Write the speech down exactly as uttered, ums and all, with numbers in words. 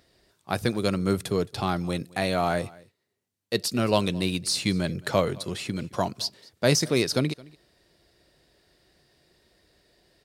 I think we're going to move to a time when A I, it's no longer needs human codes or human prompts. Basically, it's going to get